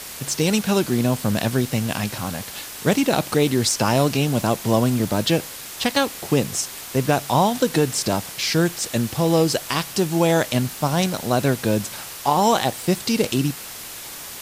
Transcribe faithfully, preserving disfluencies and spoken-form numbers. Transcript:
It's Danny Pellegrino from Everything Iconic. Ready to upgrade your style game without blowing your budget? Check out Quince. They've got all the good stuff, shirts and polos, activewear, and fine leather goods, all at fifty to eighty